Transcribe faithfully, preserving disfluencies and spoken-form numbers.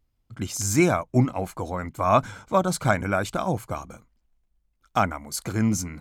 wirklich sehr unaufgeräumt war, war das keine leichte Aufgabe. Anna muss grinsen,